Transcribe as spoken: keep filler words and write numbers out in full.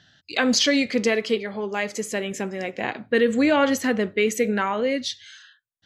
I'm sure you could dedicate your whole life to studying something like that. But if we all just had the basic knowledge